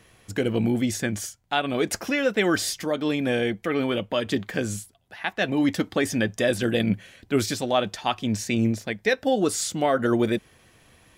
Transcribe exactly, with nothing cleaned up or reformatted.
as good of a movie since, I don't know, it's clear that they were struggling, uh, struggling with a budget because half that movie took place in the desert and there was just a lot of talking scenes. Like, Deadpool was smarter with it.